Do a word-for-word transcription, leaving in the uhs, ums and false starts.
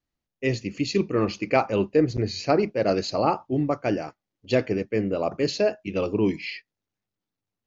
És difícil pronosticar el temps necessari per a dessalar un bacallà, ja que depèn de la peça i del gruix.